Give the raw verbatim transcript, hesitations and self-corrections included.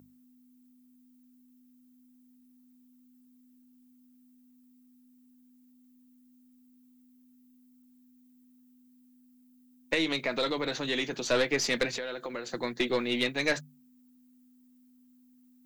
Hey, me encantó la cooperación, Yelitza. Tú sabes que siempre es chévere la conversa contigo. Ni bien tengas